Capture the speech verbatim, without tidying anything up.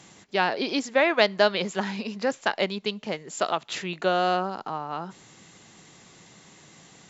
Yeah, it is very random. It's like just like anything can sort of trigger uh